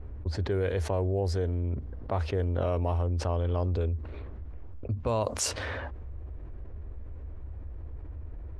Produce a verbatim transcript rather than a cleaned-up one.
to do it if I was in back in uh, my hometown in London. But